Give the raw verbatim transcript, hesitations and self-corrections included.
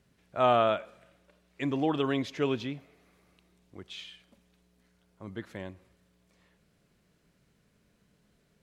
Uh, in the Lord of the Rings trilogy, which I'm a big fan,